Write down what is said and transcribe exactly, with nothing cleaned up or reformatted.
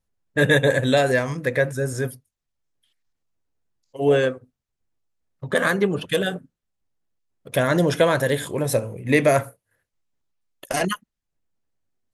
لا يا عم، ده كانت زي الزفت. و... وكان عندي مشكله. كان عندي مشكله مع تاريخ اولى ثانوي. ليه بقى؟ انا